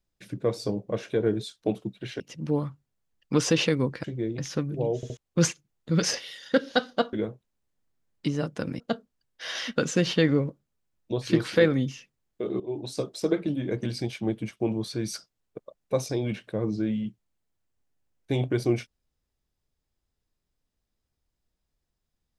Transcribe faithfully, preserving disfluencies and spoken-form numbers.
Identificação. Acho que era esse o ponto que eu queria chegar. Boa. Você chegou, cara. Cheguei. É sobre Uau, isso. Você... você... chegar. Exatamente. Você chegou. Nossa, eu, Fico eu, feliz. eu- eu- sabe, sabe aquele, aquele sentimento de quando você es- tá saindo de casa e tem a impressão de